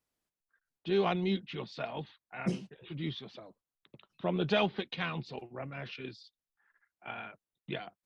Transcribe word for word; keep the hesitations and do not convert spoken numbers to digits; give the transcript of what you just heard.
Do unmute yourself and introduce yourself. From the Delphic Council, Ramesh is, uh, yeah.